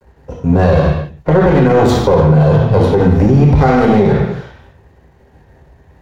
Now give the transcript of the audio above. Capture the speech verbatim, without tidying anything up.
Med. Everybody knows PhotoMed has been the pioneer